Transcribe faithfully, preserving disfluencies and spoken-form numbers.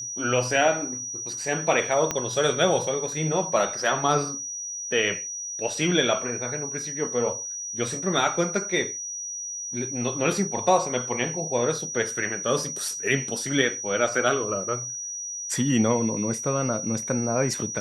lo sean, pues que se han emparejado con usuarios nuevos o algo así, ¿no? Para que sea más eh, posible el aprendizaje en un principio, pero yo siempre me daba cuenta que le- no, no les importaba, se me ponían con jugadores súper experimentados y pues era imposible poder hacer algo, la verdad. Sí, no, no, no estaba na- no está nada disfrutable.